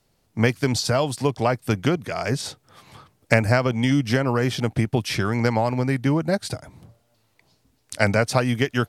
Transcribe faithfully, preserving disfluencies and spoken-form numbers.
make themselves look like the good guys, and have a new generation of people cheering them on when they do it next time. And that's how you get your